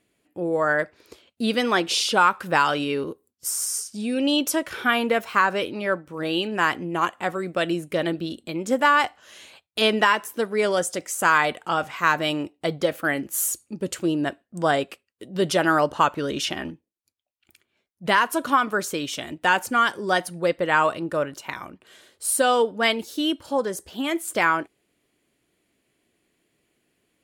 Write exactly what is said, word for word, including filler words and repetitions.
or even like shock value, you need to kind of have it in your brain that not everybody's going to be into that. And that's the realistic side of having a difference between the like the general population. That's a conversation. That's not let's whip it out and go to town. So when he pulled his pants down,